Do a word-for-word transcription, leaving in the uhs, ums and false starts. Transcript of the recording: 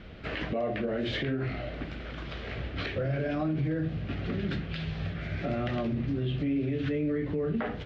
Bob Grice here. Brad Allen here. Um, this meeting is being recorded.